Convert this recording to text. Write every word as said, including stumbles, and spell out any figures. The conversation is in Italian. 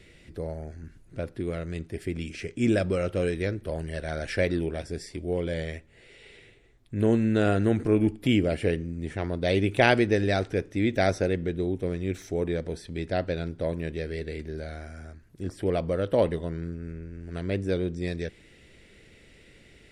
particolarmente felice. Il laboratorio di Antonio era la cellula, se si vuole, non, non produttiva, cioè diciamo dai ricavi delle altre attività sarebbe dovuto venire fuori la possibilità per Antonio di avere il, il suo laboratorio con una mezza dozzina di attività.